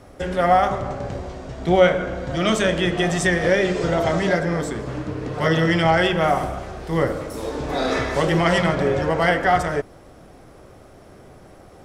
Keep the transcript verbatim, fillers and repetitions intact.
Tú, yo no sé qué, qué dice hey, la familia, yo no sé. Porque yo vine ahí para, tú ves. Porque imagínate, yo papá de casa.